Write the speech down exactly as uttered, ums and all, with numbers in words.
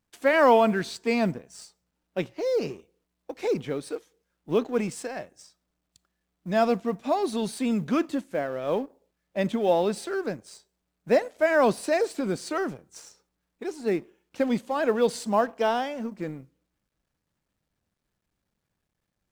Pharaoh understand this. Like, hey, okay, Joseph, look what he says. Now the proposal seemed good to Pharaoh and to all his servants. Then Pharaoh says to the servants, he doesn't say, can we find a real smart guy who can...